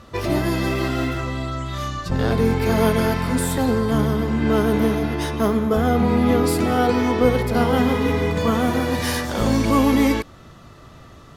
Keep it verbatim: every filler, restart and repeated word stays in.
Jadikan aku selamanya hamba-Mu yang selalu bertakwa. Ampuni